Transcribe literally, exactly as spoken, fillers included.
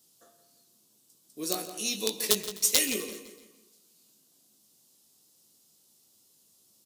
was on evil continually.